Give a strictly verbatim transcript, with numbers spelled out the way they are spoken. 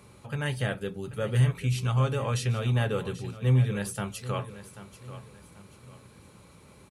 نکرده بود و به هم پیشنهاد آشنایی نداده بود. نمیدونستم چیکار کنم.